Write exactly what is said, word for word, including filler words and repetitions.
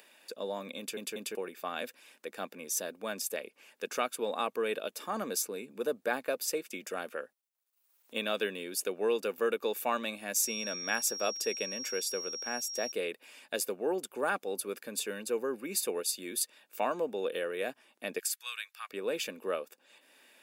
along Inter forty-five, the company said Wednesday. The trucks will operate autonomously with a backup safety driver. In other news, the world of vertical farming has seen a massive uptick in interest over the past decade as the world grapples with concerns over resource use, farmable area, and exploding population growth.